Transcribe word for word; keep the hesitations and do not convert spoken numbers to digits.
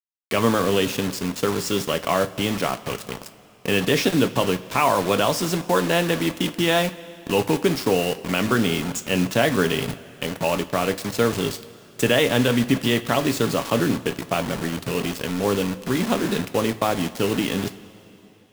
government relations and services like R F P and job postings. In addition to public power, what else is important to N W P P A? Local control, member needs, integrity, and quality products and services. Today, N W P P A proudly serves one hundred fifty-five member utilities and more than three hundred twenty-five utility industry